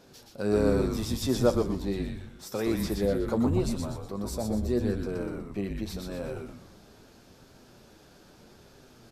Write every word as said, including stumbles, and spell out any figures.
десяти заповедей строителя коммунизма, то на самом деле это переписанная